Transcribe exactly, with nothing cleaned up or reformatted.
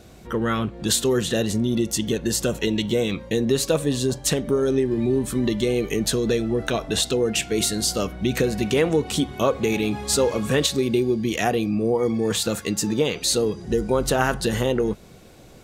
around the storage that is needed to get this stuff in the game, and this stuff is just temporarily removed from the game until they work out the storage space and stuff, because the game will keep updating, so eventually they will be adding more and more stuff into the game, so they're going to have to handle